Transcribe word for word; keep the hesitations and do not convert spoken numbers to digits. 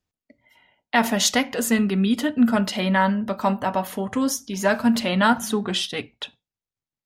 Er versteckt es in gemieteten Containern, bekommt aber Fotos dieser Container zugeschickt.